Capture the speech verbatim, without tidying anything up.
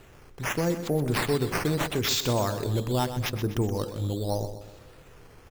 This light formed a sort of sinister star in the blackness of the door and the wall.